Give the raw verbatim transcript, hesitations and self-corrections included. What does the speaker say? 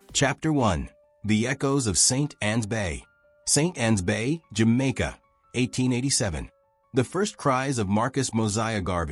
Chapter one. The Echoes of Saint Anne's Bay. Saint Anne's Bay, Jamaica, eighteen eighty-seven. The first cries of Marcus Mosiah Garvey.